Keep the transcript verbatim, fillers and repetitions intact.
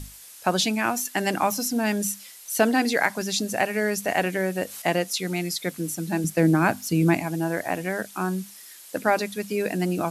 publishing house. And then also sometimes, sometimes your acquisitions editor is the editor that edits your manuscript, and sometimes they're not. So you might have another editor on the project with you. And then you also